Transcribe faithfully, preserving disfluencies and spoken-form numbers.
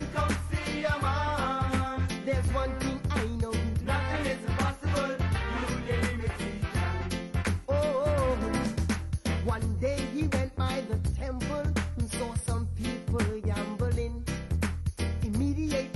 Come see a man. There's one thing I know, nothing is impossible. You limitation. Oh, one day he went by the temple and saw some people gambling. Immediately